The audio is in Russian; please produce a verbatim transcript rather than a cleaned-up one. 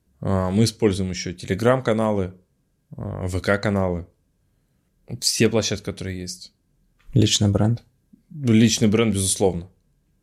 Мы используем еще телеграм-каналы, вэ ка-каналы. Все площадки, которые есть. Личный бренд? Личный бренд, безусловно.